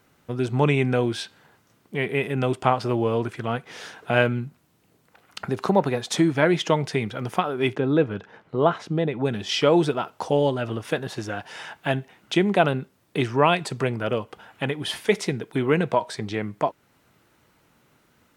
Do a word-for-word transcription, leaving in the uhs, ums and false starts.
Well, there's money in those in those parts of the world, if you like. Um, they've come up against two very strong teams, and the fact that they've delivered last-minute winners shows that that core level of fitness is there. And Jim Gannon is right to bring that up, and it was fitting that we were in a boxing gym. Bo-